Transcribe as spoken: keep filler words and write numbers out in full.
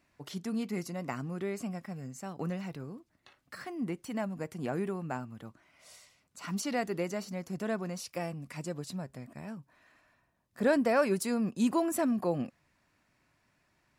기둥이 돼주는 나무를 생각하면서 오늘 하루 큰 느티나무 같은 여유로운 마음으로 잠시라도 내 자신을 되돌아보는 시간 가져보시면 어떨까요? 그런데요, 요즘 이공삼공